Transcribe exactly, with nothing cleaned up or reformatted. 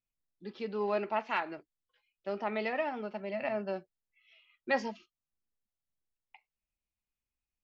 do que do ano passado. Então tá melhorando, tá melhorando. Meu, só